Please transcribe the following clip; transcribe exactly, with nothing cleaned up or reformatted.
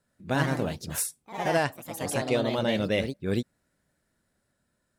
バーなどは行きます。ただ、お酒を飲まないので、より